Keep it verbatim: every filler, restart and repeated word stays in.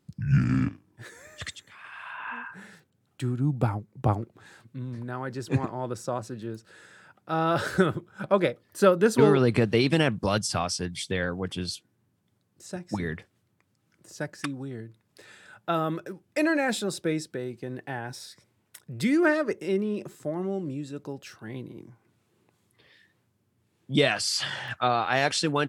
Yeah. Doo doo bow bow. Mm, now I just want all the sausages. Uh, okay, so this was really good. They even had blood sausage there, which is sexy. Weird. Sexy weird. Um, International Space Bacon asks, do you have any formal musical training? Yes. Uh, I actually went